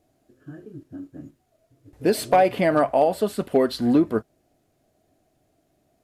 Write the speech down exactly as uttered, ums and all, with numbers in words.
hiding something. This spy camera also supports looper